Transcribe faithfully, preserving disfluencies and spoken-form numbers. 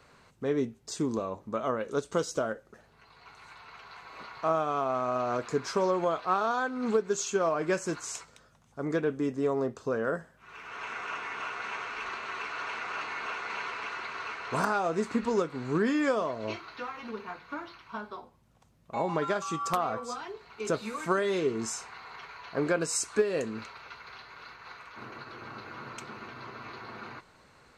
Maybe too low, but alright, let's press start. Uh, controller one, on with the show. I guess it's, I'm gonna be the only player. Wow, these people look real. Get started with our first puzzle. Oh my gosh, she talks. One, it's, it's a phrase. I'm gonna spin.